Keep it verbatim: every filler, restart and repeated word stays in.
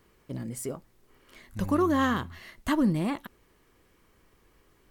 なんですよ。ところが多分ね